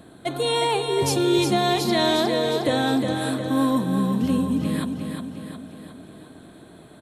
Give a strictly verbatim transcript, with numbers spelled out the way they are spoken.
点起的山灯。